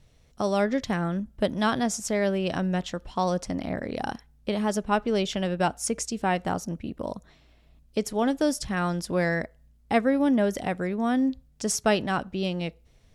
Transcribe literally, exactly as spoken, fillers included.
a larger town, but not necessarily a metropolitan area. It has a population of about sixty-five thousand people. It's one of those towns where everyone knows everyone, despite not being a